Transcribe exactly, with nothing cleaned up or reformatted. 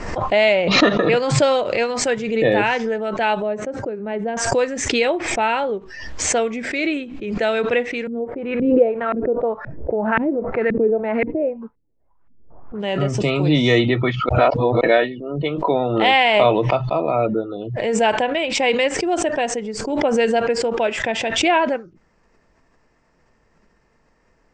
É, eu não sou, eu não sou de gritar, é. de levantar a voz, essas coisas, mas as coisas que eu falo são de ferir. Então eu prefiro não ferir ninguém na hora que eu tô com raiva, porque depois eu me arrependo. Né, Entendi, coisas. E aí depois de falar a verdade não tem como, né? É, falou, tá falada, né? Exatamente, aí mesmo que você peça desculpa, às vezes a pessoa pode ficar chateada.